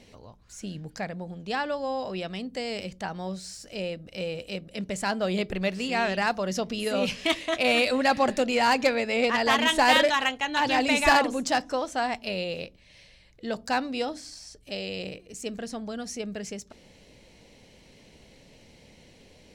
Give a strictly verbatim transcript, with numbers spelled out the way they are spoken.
Sí, buscaremos un diálogo. Obviamente estamos eh, eh, empezando, hoy es el primer día, sí. ¿verdad? Por eso pido sí. eh, una oportunidad que me dejen Hasta analizar, arrancando, arrancando analizar muchas cosas. Eh, los cambios eh, siempre son buenos, siempre si es...